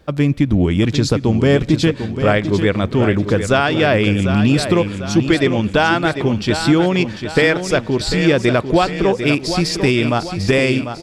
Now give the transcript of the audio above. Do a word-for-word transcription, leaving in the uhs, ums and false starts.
A ventidue. Ieri c'è stato un vertice tra il governatore Luca Zaia e il ministro su Pedemontana, concessioni, terza corsia della quattro e sistema dei